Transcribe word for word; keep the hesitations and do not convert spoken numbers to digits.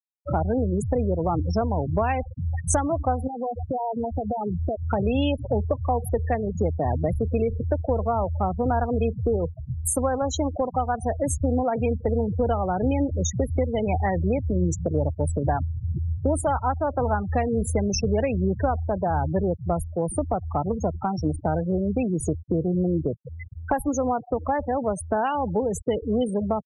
Қары министрі Ерлан Жамаубаев, самұрық-қазына басшысы Мақдам Сәтқалиев, ұлттық қауіпсіздік комитеті, бәсекелестікті қорғау, қаржы нарығын реттеу, сыбайлас жемқорлыққа қарсы іс-қимыл агенттігінің төрағалары мен ішкі істер және әділет министрлері қосылды. Осы аты аталған комиссия мүшелері екі аптада бір рет бас қосып, атқарылып жатқан жұмыстары жөнінде есеп беруі міндет. Қасым-Жомарт Тоқаев әу баста бұл істі өзі бақылап